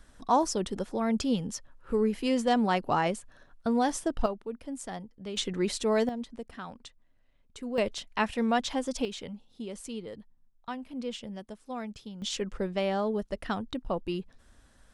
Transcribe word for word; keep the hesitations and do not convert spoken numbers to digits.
Also to the Florentines, who refused them likewise, unless the Pope would consent they should restore them to the Count, to which, after much hesitation, he acceded, on condition that the Florentines should prevail with the Count de Poppi